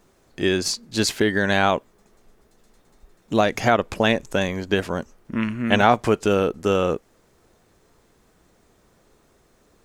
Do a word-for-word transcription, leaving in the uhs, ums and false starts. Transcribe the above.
is just figuring out like how to plant things different. Mm-hmm. And I'll put the, the